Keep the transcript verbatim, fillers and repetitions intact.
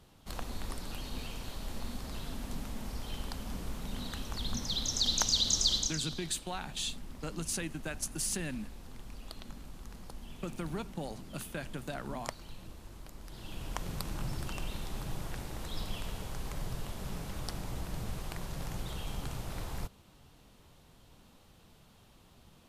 There's a big splash. Let's say that that's the sin. But the ripple effect of that rock.